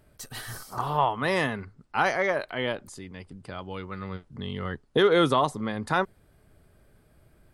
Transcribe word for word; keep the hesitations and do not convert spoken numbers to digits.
Oh man, I, I got I got to see Naked Cowboy when I went to New York. It, it was awesome, man. Time